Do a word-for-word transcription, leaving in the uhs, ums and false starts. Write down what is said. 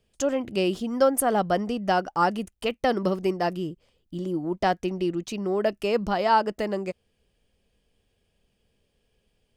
ರೆಸ್ಟೋರೆಂಟ್‌ಗೆ ಹಿಂದೊಂದ್ಸಲ ಬಂದಿದ್ದಾಗ್ ಆಗಿದ್ ಕೆಟ್ಟ್ ಅನುಭವದಿಂದಾಗಿ ಇಲ್ಲಿ ಊಟ-ತಿಂಡಿ ರುಚಿ ನೋಡಕ್ಕೇ ಭಯ ಆಗತ್ತೆ ನಂಗೆ.